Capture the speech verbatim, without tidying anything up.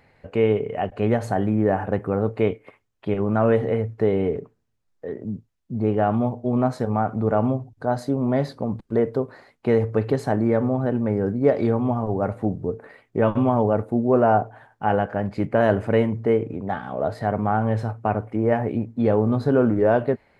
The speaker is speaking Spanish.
que aquellas salidas, recuerdo que, que una vez este, eh, llegamos una semana, duramos casi un mes completo, que después que salíamos del mediodía íbamos a jugar fútbol, íbamos a jugar fútbol a, a la canchita de al frente y nada, ahora se armaban esas partidas y, y a uno se le olvidaba que